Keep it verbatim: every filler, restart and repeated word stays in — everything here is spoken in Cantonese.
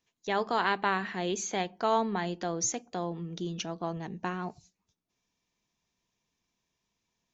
有個亞伯喺石崗米道識到唔見左個銀包